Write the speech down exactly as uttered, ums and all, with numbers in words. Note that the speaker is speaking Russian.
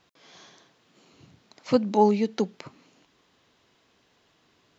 футбол ютуб